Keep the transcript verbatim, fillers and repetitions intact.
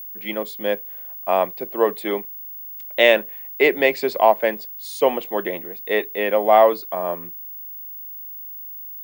Geno Smith um, to throw to, and it makes this offense so much more dangerous. It it allows um,